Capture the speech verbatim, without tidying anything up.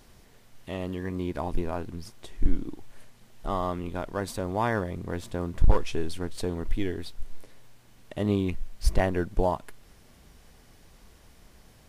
and you're going to need all these items too. Um, you got redstone wiring, redstone torches, redstone repeaters, any standard block.